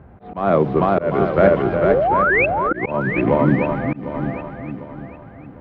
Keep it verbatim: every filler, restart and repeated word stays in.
Smiles of satisfaction. Long, long, long, long, long.